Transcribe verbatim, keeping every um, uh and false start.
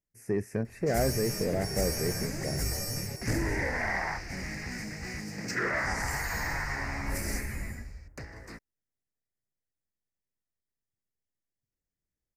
seiscentos reais aí, será fazer, quem sabe?